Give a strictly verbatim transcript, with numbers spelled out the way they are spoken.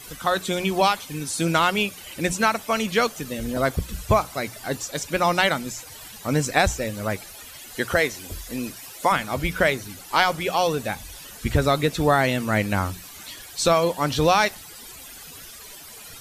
the cartoon you watched in the tsunami, and it's not a funny joke to them. And you're like, what the fuck? Like, I, I spent all night on this on this essay, and they're like, you're crazy. And fine, I'll be crazy. I'll be all of that because I'll get to where I am right now. So on July